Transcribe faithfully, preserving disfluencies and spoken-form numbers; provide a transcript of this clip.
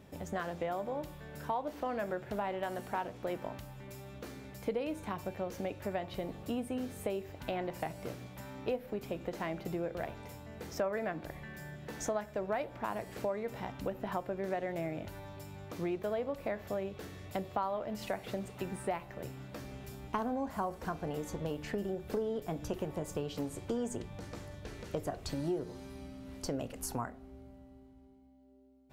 is not available, call the phone number provided on the product label. Today's topicals make prevention easy, safe, and effective if we take the time to do it right. So remember, select the right product for your pet with the help of your veterinarian. Read the label carefully and follow instructions exactly. Animal health companies have made treating flea and tick infestations easy. It's up to you to make it smart.